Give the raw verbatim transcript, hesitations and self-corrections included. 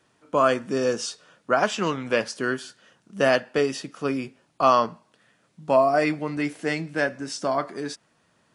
by this rational investors that basically um, buy when they think that the stock is